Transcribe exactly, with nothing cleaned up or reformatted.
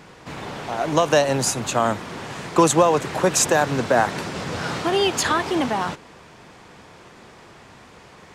I love that innocent charm. Goes well with a quick stab in the back. What are you talking about?